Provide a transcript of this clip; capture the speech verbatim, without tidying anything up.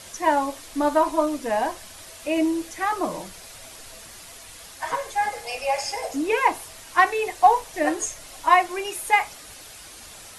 tell Mother Hulda in Tamil? I haven't tried it. Maybe I should. Yes. I mean, often I reset